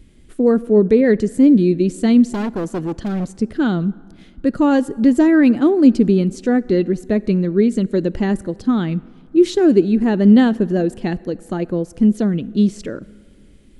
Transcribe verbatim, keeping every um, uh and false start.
For forbear to send you these same cycles of the times to come, because, desiring only to be instructed respecting the reason for the Paschal time, you show that you have enough of those Catholic cycles concerning Easter.